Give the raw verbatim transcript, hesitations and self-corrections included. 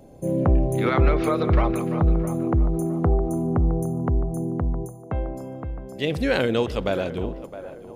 You have no further problem. Bienvenue à un autre balado,